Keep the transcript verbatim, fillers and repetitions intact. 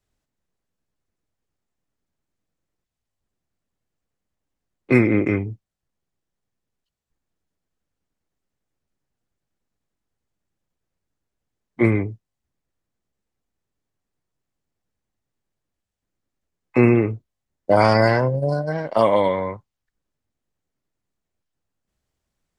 응, 응, 응. 응, 응. 아, 어, 어.